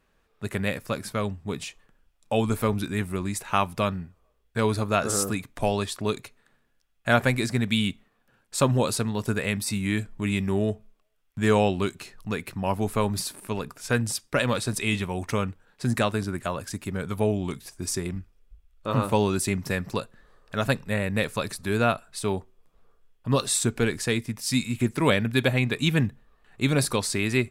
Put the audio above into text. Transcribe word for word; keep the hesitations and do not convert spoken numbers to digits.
like a Netflix film, which all the films that they've released have done. They always have that uh-huh. sleek, polished look. And I think it's going to be somewhat similar to the M C U, where you know they all look like Marvel films for like since pretty much since Age of Ultron, since Guardians of the Galaxy came out, they've all looked the same uh-huh. and follow the same template. And I think uh, Netflix do that, so I'm not super excited. See, you could throw anybody behind it, even even a Scorsese.